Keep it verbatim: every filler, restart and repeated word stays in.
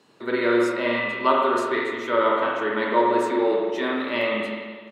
videos and love the respect you show our country. May God bless you all. Jim and